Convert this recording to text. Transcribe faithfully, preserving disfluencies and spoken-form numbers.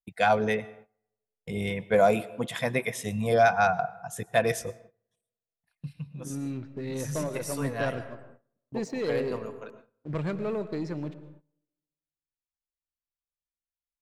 justificable, eh, pero hay mucha gente que se niega a aceptar eso. No sé, Mm, sí, no es sé si como que te son muy suena tercos. algo. Sí, Bu- sí, Buscar el nombre. eh, buscar- por ejemplo, algo que dicen mucho